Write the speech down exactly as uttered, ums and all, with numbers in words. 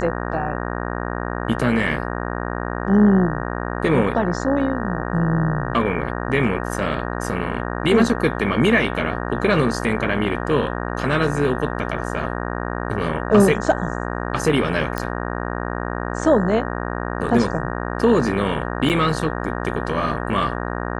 絶対。いたね。うん。でも、やっぱりそういうの。うん、あ、ごめん。でもさ、その、リーマンショックって、まあ未来から、僕らの視点から見ると、必ず起こったからさ、その、焦、うん、焦りはないわけじゃん。そうね。確かに。でも当時のリーマンショックってことは、まあ、